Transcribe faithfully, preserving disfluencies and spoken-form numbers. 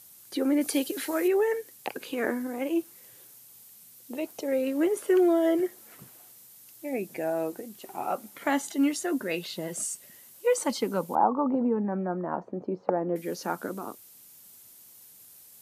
Do you want me to take it for you, Win? Look here, ready? Victory. Winston won. There you go. Good job. Preston, you're so gracious. You're such a good boy. I'll go give you a num-num now since you surrendered your soccer ball.